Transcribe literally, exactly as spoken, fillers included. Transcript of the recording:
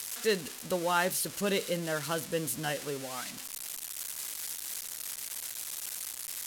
the wives to put it in their husband's nightly wine.